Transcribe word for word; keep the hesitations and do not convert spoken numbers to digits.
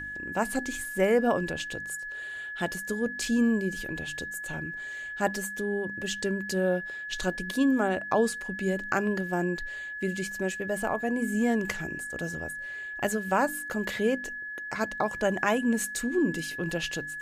Was hat dich selber unterstützt? Hattest du Routinen, die dich unterstützt haben? Hattest du bestimmte Strategien mal ausprobiert, angewandt, wie du dich zum Beispiel besser organisieren kannst oder sowas? Also was konkret hat auch dein eigenes Tun dich unterstützt?